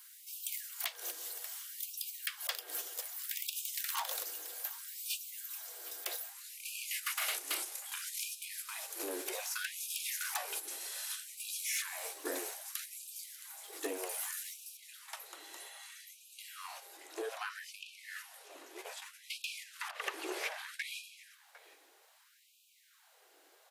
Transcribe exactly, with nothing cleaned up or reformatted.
And then the inside. Great. Ding. There's my machine.